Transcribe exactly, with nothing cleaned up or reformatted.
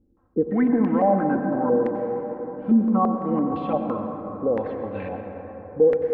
If we do wrong in this world, He's not going to suffer loss for that. But